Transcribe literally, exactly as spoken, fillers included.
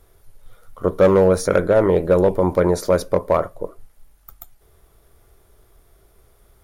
крутанулась рогами и галопом понеслась по парку.